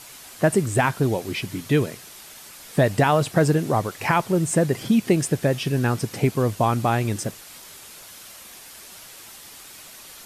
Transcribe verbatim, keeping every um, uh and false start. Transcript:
That's exactly what we should be doing. Fed Dallas President Robert Kaplan said that he thinks the Fed should announce a taper of bond buying in September.